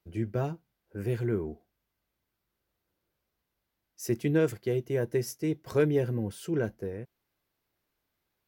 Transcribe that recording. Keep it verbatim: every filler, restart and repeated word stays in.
Du bas vers le haut. C'est une œuvre qui a été attestée premièrement sous la terre,